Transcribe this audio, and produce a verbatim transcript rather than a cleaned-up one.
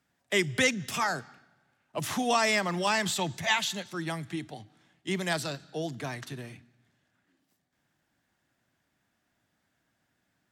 A big part of who I am and why I'm so passionate for young people, even as an old guy today.